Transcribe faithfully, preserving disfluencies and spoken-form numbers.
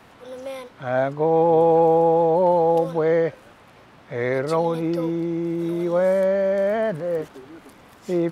Ago we eroni we